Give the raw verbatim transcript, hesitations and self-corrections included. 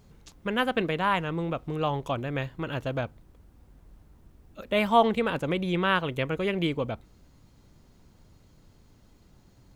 มันน่าจะเป็นไปได้นะมึงแบบมึงลองก่อนได้ไหมมันอาจจะแบบได้ห้องที่มันอาจจะไม่ดีมากอะไรเงี้ยมันก็ยังดีกว่าแบบ